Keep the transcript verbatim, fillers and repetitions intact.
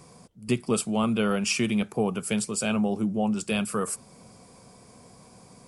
dickless wonder and shooting a poor defenseless animal who wanders down for a... F-